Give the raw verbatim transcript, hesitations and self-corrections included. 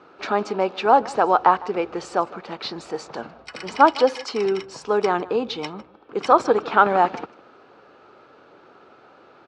trying to make drugs that will activate this self-protection system. It's not just to slow down aging, it's also to counteract